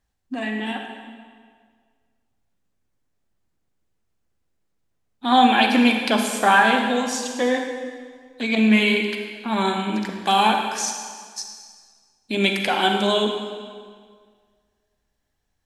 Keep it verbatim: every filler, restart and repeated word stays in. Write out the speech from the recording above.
Then, um, I can make a fry holster. I can make um like a box. You can make like an envelope.